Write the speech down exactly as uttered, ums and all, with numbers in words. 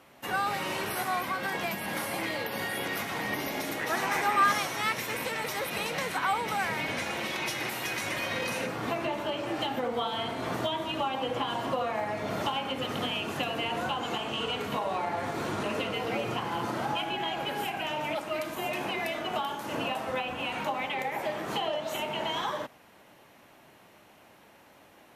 The top scorer. Five isn't playing, so that's followed by eight and four. Those are the three tops. If you'd like to check out your sports players, they're in the box in the upper right-hand corner. So check them out.